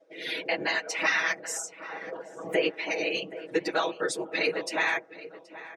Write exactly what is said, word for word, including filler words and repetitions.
And that tax they pay, the developers will pay the tax